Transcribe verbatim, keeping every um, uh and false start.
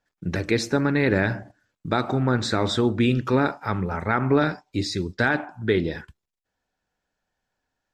D'aquesta manera va començar el seu vincle amb la Rambla i Ciutat Vella.